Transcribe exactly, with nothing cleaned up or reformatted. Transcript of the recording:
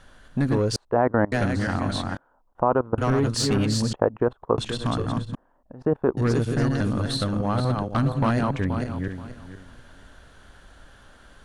Nicholas, staggering from his house, thought of the hurried scene which had just closed upon him, as if it were the phantom of some wild, unquiet dream.